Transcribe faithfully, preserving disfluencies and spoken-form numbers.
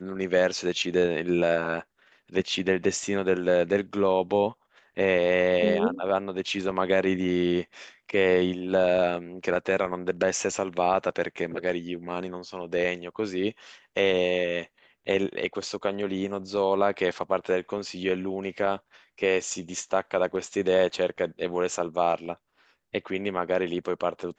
l'universo, decide il, decide il destino del, del globo e Mm. hanno, hanno deciso magari di, che, il, ehm, che la Terra non debba essere salvata perché magari gli umani non sono degni o così, e, e- e questo cagnolino Zola che fa parte del consiglio è l'unica che si distacca da queste idee cerca, e vuole salvarla. E quindi magari lì poi parte